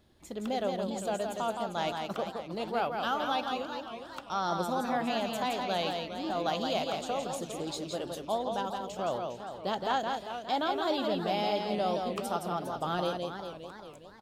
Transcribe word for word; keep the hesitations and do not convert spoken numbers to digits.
to the middle when he started talking like, Negro, I don't like you. Um, was holding her hand tight, like, you know, like he had control of the situation, but it was all about control. That, that, and I'm not even mad, you know, people talking about the bonnet.